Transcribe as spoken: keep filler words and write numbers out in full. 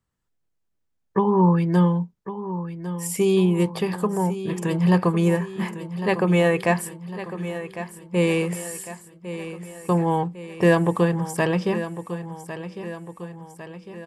Uy, no. Uy, no. Sí, de hecho es como Sí, de extrañas hecho la es como comida, extrañas la la comida comida, de casa. extrañas la comida de casa. La comida de Es casa. Es como te da un es poco de como te nostalgia. da un poco de nostalgia. Te da un poco de nostalgia.